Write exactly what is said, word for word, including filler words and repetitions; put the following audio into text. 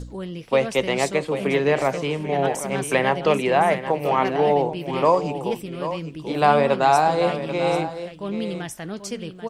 pues que tenga que sufrir de racismo en plena actualidad es como algo lógico. Y la verdad es que con mínima esta noche de